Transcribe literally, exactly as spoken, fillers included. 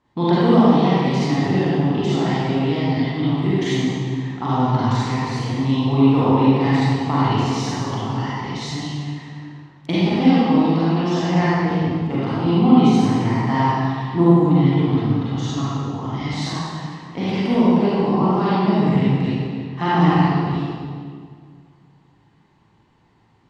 Mutta tuloni jälkeisenä yönä, kun isoäiti oli jättänyt minut yksin, aloin taas kärsiä, niin kuin jo olin kärsinyt Pariisissa kotoa lähtiessäni. Enkä pelkoa, jota minussa herätti, jota niin monissa herättää, nukkuminen tuntemattomassa makuuhuoneessa. Ehkä tuo pelko on vain nöyrempi, hämärämpi.